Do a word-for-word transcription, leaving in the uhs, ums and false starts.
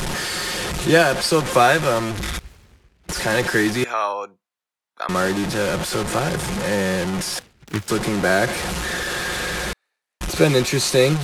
Yeah, episode five, um, it's kind of crazy how I'm already to episode five, and looking back, it's been interesting.